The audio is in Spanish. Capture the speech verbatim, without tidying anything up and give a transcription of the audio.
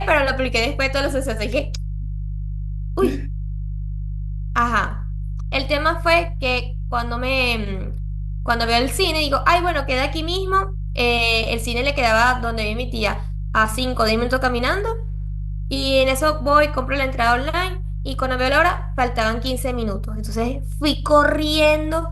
pero lo apliqué después de todos los sucesos. Y que, uy, ajá. El tema fue que cuando me, cuando veo el cine, digo, ay, bueno, queda aquí mismo. Eh, el cine le quedaba donde vive mi tía a cinco o diez minutos caminando. Y en eso voy, compro la entrada online. Y cuando veo la hora, faltaban quince minutos. Entonces fui corriendo